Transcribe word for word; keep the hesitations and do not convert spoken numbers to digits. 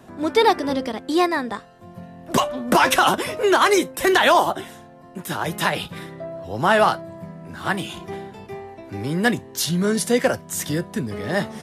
モテなくなるから嫌なんだ。バ、バカ！何言ってんだよ！大体、お前は、何？みんなに自慢したいから付き合ってんだか？